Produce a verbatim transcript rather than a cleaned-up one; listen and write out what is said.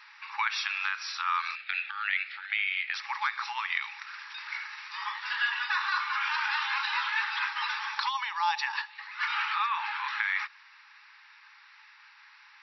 The question that's um, been burning for me is, what do I call you? Call me Raja. Oh, okay.